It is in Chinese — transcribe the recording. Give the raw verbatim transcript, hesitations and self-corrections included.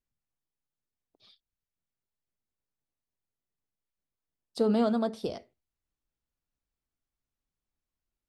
就没有那么甜。